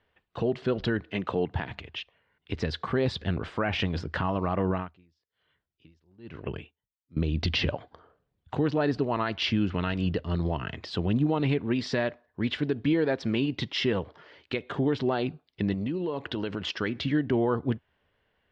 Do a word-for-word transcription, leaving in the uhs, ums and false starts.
cold filtered and cold packaged. It's as crisp and refreshing as the Colorado Rockies. It is literally made to chill. Coors Light is the one I choose when I need to unwind. So when you want to hit reset, reach for the beer that's made to chill. Get Coors Light in the new look delivered straight to your door with